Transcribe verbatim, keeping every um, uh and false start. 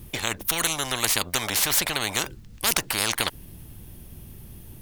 ഹെഡ്ഫോണിൽ നിന്നുള്ള ശബ്ദം വിശ്വസിക്കണമെങ്കിൽ അത് കേൾക്കണം.